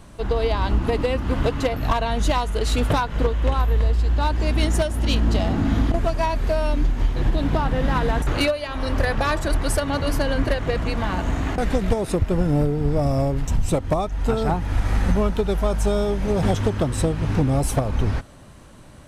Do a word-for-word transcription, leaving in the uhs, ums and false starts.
Doi ani, vedeți, după ce aranjează și fac trotuarele și toate, vin să strice. Au băgat tuntoarele alea. Eu i-am întrebat și au spus să mă duc să-l întreb pe primar. Dacă două săptămâni a săpat, în momentul de față așteptăm să pună asfaltul.